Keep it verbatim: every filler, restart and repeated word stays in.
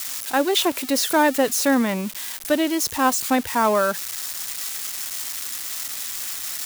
I wish I could describe that sermon, but it is past my power.